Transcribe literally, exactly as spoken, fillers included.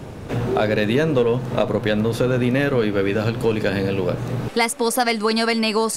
agrediéndolo, apropiándose de dinero y bebidas alcohólicas en el lugar. La esposa del dueño del negocio